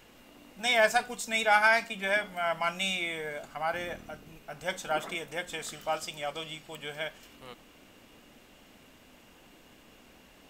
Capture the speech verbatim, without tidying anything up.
नहीं, ऐसा कुछ नहीं रहा है कि जो है माननीय हमारे अध्यक्ष, राष्ट्रीय अध्यक्ष शिवपाल सिंह यादव जी को जो है